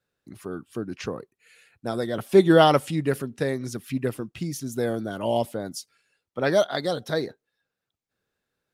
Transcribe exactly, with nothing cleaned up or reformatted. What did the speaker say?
for, for Detroit. Now they got to figure out a few different things, a few different pieces there in that offense. But I got I got to tell you,